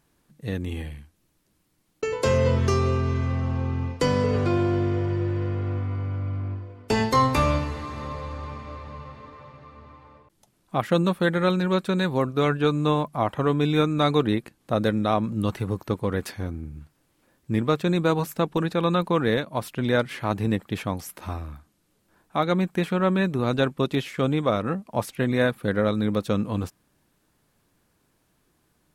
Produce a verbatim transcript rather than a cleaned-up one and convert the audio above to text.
애니의 আসন্ন ফেডারেল নির্বাচনে ভোট দেওয়ার জন্য আঠারো মিলিয়ন নাগরিক তাদের নাম নথিভুক্ত করেছেন। নির্বাচনী ব্যবস্থা পরিচালনা করে অস্ট্রেলিয়ার স্বাধীন একটি সংস্থা। আগামী তেসরা মে দু হাজার পঁচিশ শনিবার অস্ট্রেলিয়ায় ফেডারেল নির্বাচন অনুষ্ঠিত